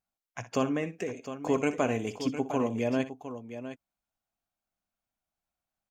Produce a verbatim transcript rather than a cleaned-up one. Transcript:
Actualmente corre para el equipo colombiano de